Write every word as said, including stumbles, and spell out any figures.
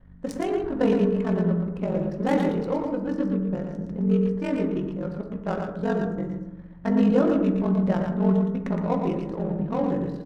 The same pervading canon of precarious leisure is also visibly present in the exterior details of the Dutch observances, and need only be pointed out in order to become obvious to all beholders.